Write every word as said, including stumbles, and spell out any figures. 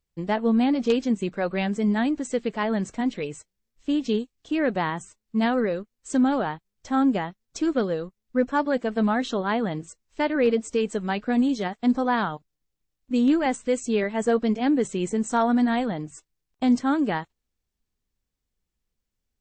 that will manage agency programs in nine Pacific Islands countries: Fiji, Kiribati, Nauru, Samoa, Tonga, Tuvalu, Republic of the Marshall Islands, Federated States of Micronesia, and Palau. The U S this year has opened embassies in Solomon Islands and Tonga.